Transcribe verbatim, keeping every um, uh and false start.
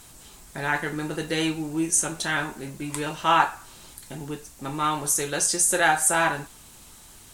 And I can remember the day when we, sometime it'd be real hot, and with, my mom would say, let's just sit outside and